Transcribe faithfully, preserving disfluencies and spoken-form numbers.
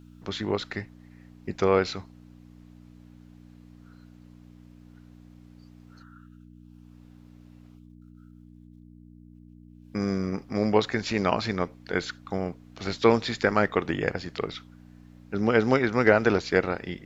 pues y bosque y todo eso. Mm, un bosque en sí no, sino es como, pues es todo un sistema de cordilleras y todo eso. Es muy, es muy, es muy grande la sierra y,